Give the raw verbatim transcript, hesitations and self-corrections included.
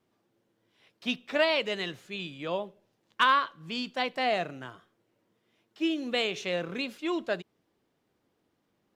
Chi crede nel Figlio ha vita eterna. Chi invece rifiuta di